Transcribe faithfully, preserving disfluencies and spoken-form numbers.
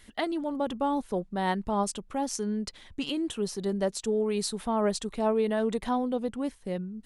anyone but a Barthorpe man, past or present, be interested in that story so far as to carry an old account of it with him.